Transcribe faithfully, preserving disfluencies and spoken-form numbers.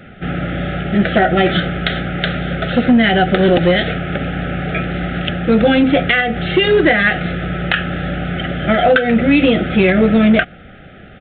and start like cooking that up a little bit. We're going to add to that our other ingredients here. We're going to